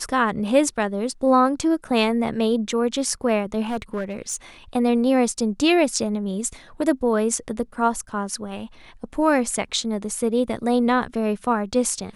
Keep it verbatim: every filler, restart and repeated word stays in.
Scott and his brothers belonged to a clan that made Georgia Square their headquarters, and their nearest and dearest enemies were the boys of the Cross Causeway, a poorer section of the city that lay not very far distant.